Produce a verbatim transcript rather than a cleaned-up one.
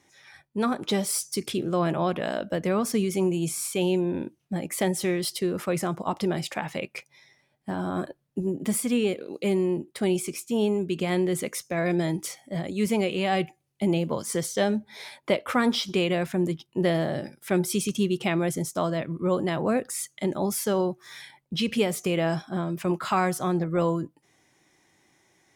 not just to keep law and order, but they're also using these same like sensors to, for example, optimize traffic. Uh, the city in twenty sixteen began this experiment uh, using an A I-enabled system that crunched data from the the from C C T V cameras installed at road networks and also G P S data um, from cars on the road.